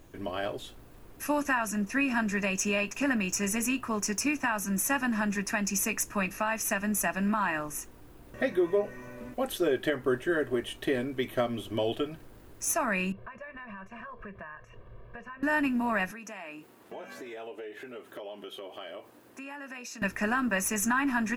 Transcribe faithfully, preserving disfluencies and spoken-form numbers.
In miles? four thousand three hundred eighty-eight kilometers is equal to two thousand seven hundred twenty-six point five seven seven miles. Hey Google, what's the temperature at which tin becomes molten? Sorry, I don't know how to help with that, but I'm learning more every day. What's the elevation of Columbus, Ohio? The elevation of Columbus is nine hundred